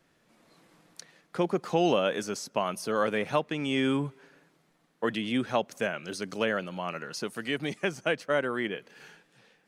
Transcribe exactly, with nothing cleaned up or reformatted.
Coca-Cola is a sponsor. Are they helping you, or do you help them? There's a glare in the monitor, so forgive me as I try to read it.